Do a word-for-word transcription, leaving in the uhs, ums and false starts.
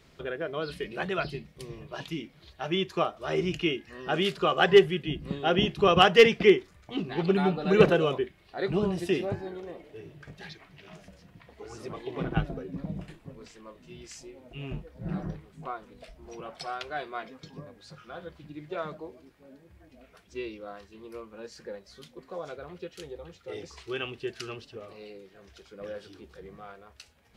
bagaragara ngabaza se bande bati bati abitwa ba Eric abitwa ba David abitwa ba Derike muri batari wa mbere none se ubuzima kuko ntazo bari ubuzima bw'isi kwanga murapanga imana kugira gusa naje kugira ibyago abyeyi banje nyine bamva nasigara gisuzwe twabanaga na mukecuru ngena mushitwa we na mukecuru na mushitwa eh na mukecuru nawe yaje kwitaba imana